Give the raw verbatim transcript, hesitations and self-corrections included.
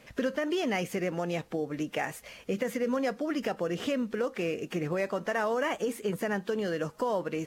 Pero también hay ceremonias públicas. Esta ceremonia pública, por ejemplo, que, que les voy a contar ahora, es en San Antonio de los Cobres.